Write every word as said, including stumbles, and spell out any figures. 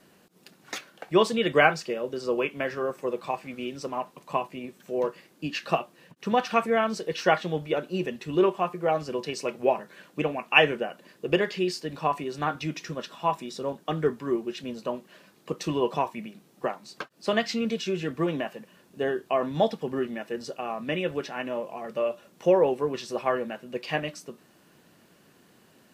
You also need a gram scale. This is a weight measurer for the coffee beans, amount of coffee for each cup. Too much coffee grounds, extraction will be uneven. Too little coffee grounds, it'll taste like water. We don't want either of that. The bitter taste in coffee is not due to too much coffee, so don't underbrew, which means don't put too little coffee bean grounds. So next you need to choose your brewing method. There are multiple brewing methods, uh, many of which I know are the pour-over, which is the Hario method, the Chemex, the